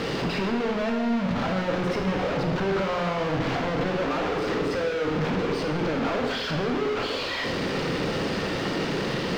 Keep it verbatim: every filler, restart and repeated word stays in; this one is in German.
Empfehlungen, das Thema also Bürger, Bürgerrat ist, ist, ist ja wieder ein Aufschwung.